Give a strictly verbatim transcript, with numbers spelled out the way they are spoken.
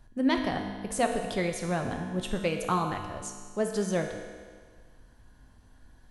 The Mecca, except for the curious aroma which pervades all Meccas, was deserted.